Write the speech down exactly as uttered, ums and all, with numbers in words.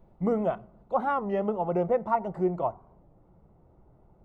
มึงอ่ะก็ห้ามเมียมึงออกมาเดินเพ่นพ่านกลางคืนก่อน